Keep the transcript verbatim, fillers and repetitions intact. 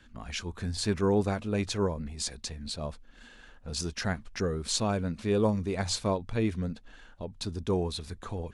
"I shall consider all that later on," he said to himself, as the trap drove silently along the asphalt pavement up to the doors of the court.